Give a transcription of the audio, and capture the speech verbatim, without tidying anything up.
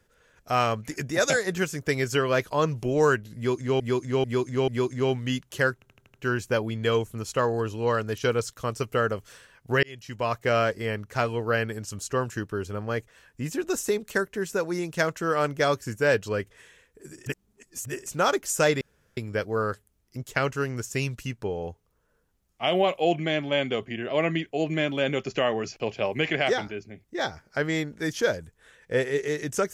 Um, the, the other interesting thing is they're like on board. You'll you'll you'll you'll you'll you'll you'll, you'll meet characters that we know from the Star Wars lore, and they showed us concept art of Rey and Chewbacca and Kylo Ren and some stormtroopers, and I'm like, these are the same characters that we encounter on Galaxy's Edge. Like, it's, it's not exciting that we're encountering the same people. I want Old Man Lando, Peter. I want to meet Old Man Lando at the Star Wars Hotel. Make it happen, yeah. Disney. Yeah, I mean, they should. It, it, it sucks